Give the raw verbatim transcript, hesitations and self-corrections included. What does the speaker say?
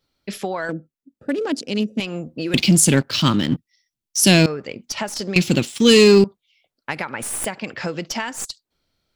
for pretty much anything you would consider common. So they tested me for the flu. I got my second COVID test.